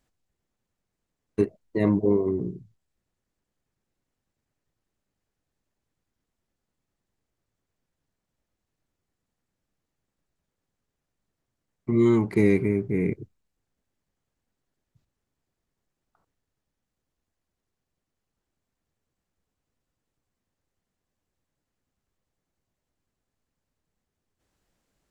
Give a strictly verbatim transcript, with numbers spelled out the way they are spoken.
Nyambung. Hmm, oke, oke, oke.